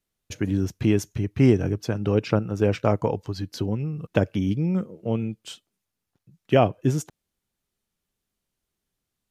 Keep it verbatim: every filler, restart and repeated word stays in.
Beispiel dieses P S P P, da gibt es ja in Deutschland eine sehr starke Opposition dagegen und ja, ist es